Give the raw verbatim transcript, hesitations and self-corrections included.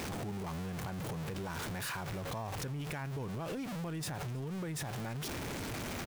คุณหวังเงินปันผลเป็นหลักนะครับแล้วก็จะมีการบ่นว่าเอ้ยบริษัทนู้นบริษัทนั้น